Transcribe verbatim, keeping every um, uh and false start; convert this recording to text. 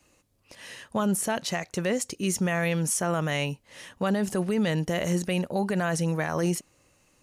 One such activist is Mariam Salameh, one of the women that has been organising rallies